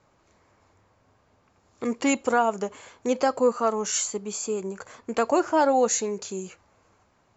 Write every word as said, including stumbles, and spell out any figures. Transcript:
ты правда не такой хороший собеседник но такой хорошенький